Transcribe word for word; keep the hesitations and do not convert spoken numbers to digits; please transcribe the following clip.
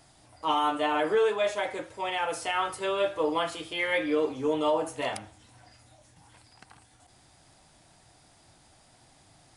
um, that I really wish I could point out a sound to it, but once you hear it, you'll, you'll know it's them.